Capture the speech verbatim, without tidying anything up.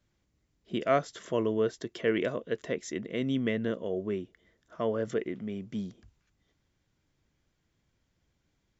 he asked followers to carry out attacks in any manner or way however IT may be